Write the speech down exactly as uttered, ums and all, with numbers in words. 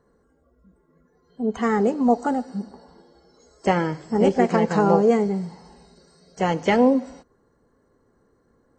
thà đấy một con chà đấy phải khăn khờ vậy chà chẳng